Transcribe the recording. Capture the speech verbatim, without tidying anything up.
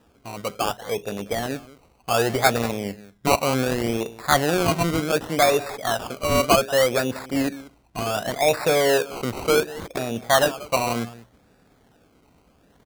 uh, but back open again. Uh, they'll be having not only Halloween one hundred merchandise, uh, some Earl Voucher, Ren Scoot, uh, and also some shirts and products from